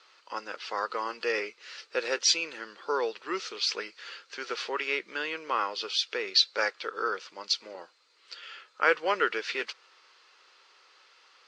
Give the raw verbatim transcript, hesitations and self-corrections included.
on that far-gone day that had seen him hurled ruthlessly through the forty-eight million miles of space back to Earth once more. I had wondered if he had